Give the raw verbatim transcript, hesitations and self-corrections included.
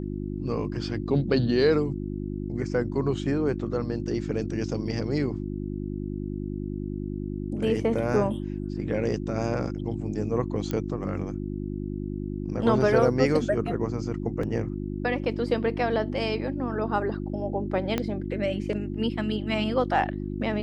No, que sean compañeros o que sean conocidos es totalmente diferente que sean mis amigos. Ahí Dices está, tú. sí, claro, ahí está confundiendo los conceptos, la verdad. Una No, cosa es ser pero tú amigos y siempre otra que, cosa es ser compañeros. pero es que tú siempre que hablas de ellos no los hablas como compañeros, siempre me dicen mis ami- mi amigo tal, mi amigo